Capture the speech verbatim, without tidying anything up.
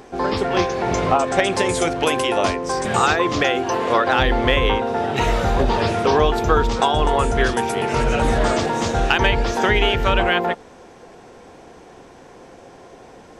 Principally uh, paintings with blinky lights. I make, or I made, the world's first all-in-one beer machine. I make three D photographic